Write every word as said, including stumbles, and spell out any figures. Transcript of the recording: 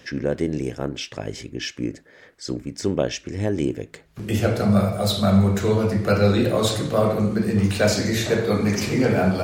Schüler den Lehrern Streiche gespielt, so wie zum Beispiel Herr Leweck. Ich habe da mal aus meinem Motorrad die Batterie ausgebaut und mit in die Klasse geschleppt und eine Klingelanlage